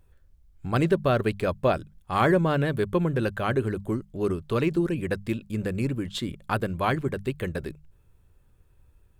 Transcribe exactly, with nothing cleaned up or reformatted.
மனிதப் பார்வைக்கு அப்பால், ஆழமான வெப்பமண்டல காடுகளுக்குள் ஒரு தொலைதூர இடத்தில் இந்த நீர்வீழ்ச்சி அதன் வாழ்விடத்தைக் கண்டது.